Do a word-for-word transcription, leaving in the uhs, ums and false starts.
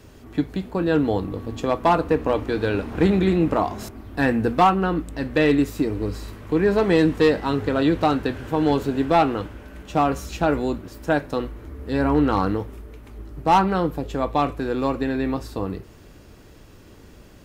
più piccoli al mondo, faceva parte proprio del Ringling Bros and Barnum e Bailey Circus. Curiosamente anche l'aiutante più famoso di Barnum, Charles Sherwood Stratton, era un nano. Barnum faceva parte dell'ordine dei massoni.